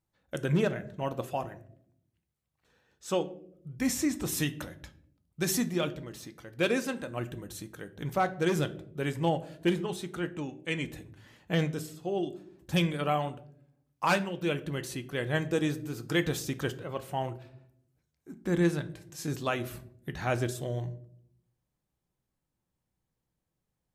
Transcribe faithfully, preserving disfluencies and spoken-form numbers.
At the near end, not at the far end. So this is the secret. This is the ultimate secret. There isn't an ultimate secret. In fact, there isn't. There is no, there is no secret to anything. And this whole thing around, I know the ultimate secret and there is this greatest secret ever found. There isn't. This is life. It has its own